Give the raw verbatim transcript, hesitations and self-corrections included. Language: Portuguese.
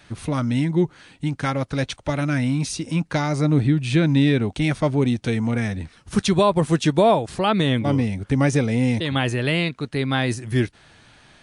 O Flamengo encara o Atlético Paranaense em casa no Rio de Janeiro. Quem é favorito aí, Morelli? Futebol por futebol? Flamengo. Flamengo. Tem mais elenco. Tem mais elenco, tem mais virtude.